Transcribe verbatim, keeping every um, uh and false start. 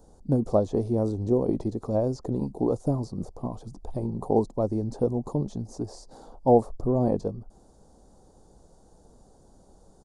No pleasure he has enjoyed, he declares, can equal a thousandth part of the pain caused by the internal consciousness of pariahdom.